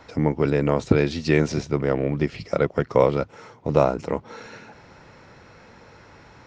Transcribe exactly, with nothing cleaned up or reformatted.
diciamo, quelle nostre esigenze, se dobbiamo modificare qualcosa o d'altro.